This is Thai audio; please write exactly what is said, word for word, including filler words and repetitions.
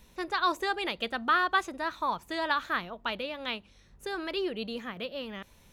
ฉันจะเอาเสื้อไปไหนแกจะบ้าป่ะฉันจะหอบเสื้อแล้วหายออกไปได้ยังไงเสื้อมันไม่ได้อยู่ดีๆหายได้เองนะ